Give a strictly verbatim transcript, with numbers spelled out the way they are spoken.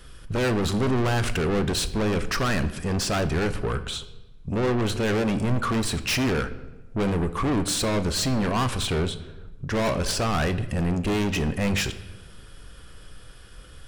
There was little laughter or display of triumph inside the earthworks, nor was there any increase of cheer when the recruits saw the senior officers draw aside and engage in anxious